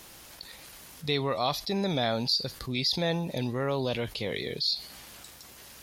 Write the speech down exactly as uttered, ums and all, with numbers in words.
They were often the mounts of policemen and rural letter carriers.